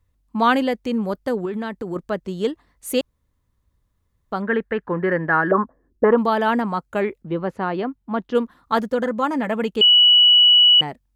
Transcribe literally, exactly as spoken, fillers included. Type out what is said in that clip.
மாநிலத்தின் மொத்த உள்நாட்டு உற்பத்தியில் சேவை பங்களிப்பைக் கொண்டிருந்தாலும், பெரும்பாலான மக்கள் விவசாயம் மற்றும் அது தொடர்பான நடவடிக்கைகளில் ஈடுபட்டுள்ளனர்.